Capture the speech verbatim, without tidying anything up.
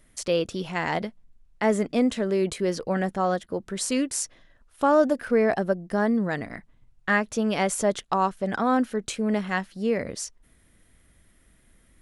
state he had, as an interlude to his ornithological pursuits, followed the career of a gun runner, acting as such off and on for two and a half years.